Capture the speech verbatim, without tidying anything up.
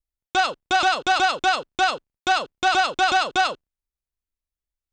Go, go, go, go, go, go, go, go, go, go, go.